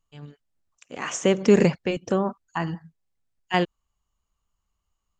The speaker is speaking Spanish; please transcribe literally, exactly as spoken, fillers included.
em, acepto y respeto al, al